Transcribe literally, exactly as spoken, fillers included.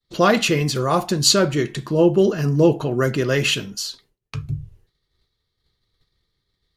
Supply chains are often subject to global and local regulations.